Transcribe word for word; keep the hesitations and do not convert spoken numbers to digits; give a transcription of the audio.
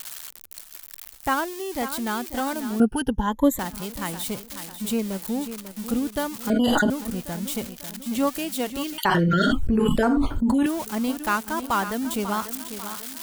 તાલની રચના ત્રણ મૂળભૂત ભાગો સાથે થાય છે, જે લઘુ, ધૃતમ અને અનુધૃતમ છે. જો કે જટિલ તાલમાં પ્લુટમ, ગુરુ અને કાકાપાદમ જેવા